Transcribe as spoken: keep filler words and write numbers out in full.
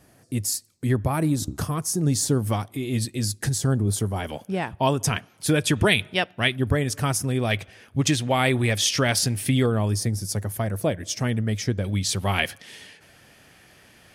it's your body is constantly survive is is concerned with survival. Yeah. All the time. So that's your brain. Yep. Right? Your brain is constantly like, which is why we have stress and fear and all these things. It's like a fight or flight. It's trying to make sure that we survive.